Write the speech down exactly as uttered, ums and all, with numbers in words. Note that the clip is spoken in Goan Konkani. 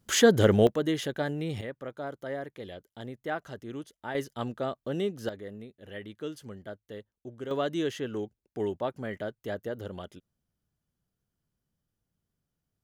खुबश्या धर्मोपदेशकांनी हे प्रकार तयार केल्यात आनी त्याखातीरूच आयज आमकां अनेक जाग्यांनी रॅडिकल्स म्हणटात ते, उग्रवादी अशे लोक, पळोवपाक मेळटात त्या त्या धर्मांतले.